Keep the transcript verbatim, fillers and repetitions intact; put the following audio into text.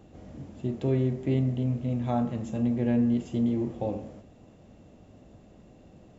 Sitoh Yih Pin Lim Peng Han and Sandrasegaran Sidney Woodhull